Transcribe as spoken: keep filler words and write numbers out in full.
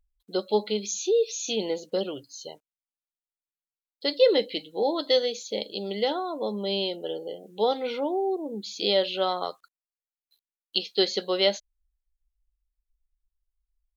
допоки всі-всі не зберуться. Тоді ми підводилися і мляво мимрили «Бонжур, мсьє Жак!» І хтось обов'язково